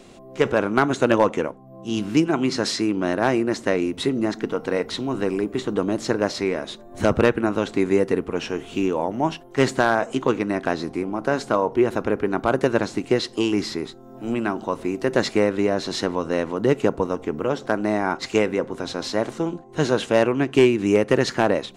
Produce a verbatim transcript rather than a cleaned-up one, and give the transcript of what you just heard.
Και περνάμε στον εγώ καιρό. Η δύναμή σας σήμερα είναι στα ύψη, μιας και το τρέξιμο δεν λείπει στον τομέα της εργασίας. Θα πρέπει να δώσετε ιδιαίτερη προσοχή όμως και στα οικογενειακά ζητήματα, στα οποία θα πρέπει να πάρετε δραστικές λύσεις. Μην αγχωθείτε, τα σχέδια σας ευωδεύονται και από εδώ και μπρος τα νέα σχέδια που θα σας έρθουν θα σας φέρουν και ιδιαίτερες χαρές.